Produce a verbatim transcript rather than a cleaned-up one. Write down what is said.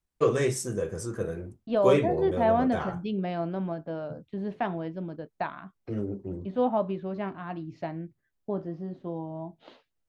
有类似的，可是可能有，规模没有那但是台湾的肯么大。定没有那么的，就是范围这么的大。嗯嗯，你说好比说像阿里山，或者是说